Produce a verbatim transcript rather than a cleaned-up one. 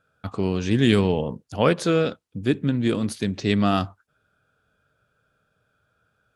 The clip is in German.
Marco Giglio. Heute widmen wir uns dem Thema